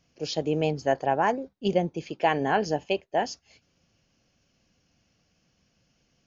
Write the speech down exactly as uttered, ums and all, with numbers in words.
procediments de treball, identificant-ne els efectes